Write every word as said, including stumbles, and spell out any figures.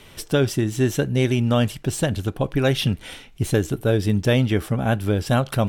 Doses is at nearly ninety percent of the population. He says that those in danger from adverse outcomes